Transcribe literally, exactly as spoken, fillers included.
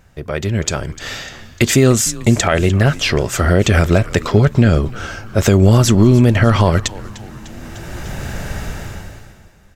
By dinner time, it feels entirely natural for her to have let the court know that there was room in her heart